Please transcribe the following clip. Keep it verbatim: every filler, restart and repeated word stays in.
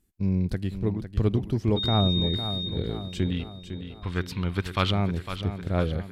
takich pro, produktów lokalnych, czyli, czyli powiedzmy wytwarzanych w tych krajach.